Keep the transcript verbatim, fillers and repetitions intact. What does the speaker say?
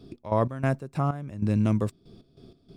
Auburn at the time, and then number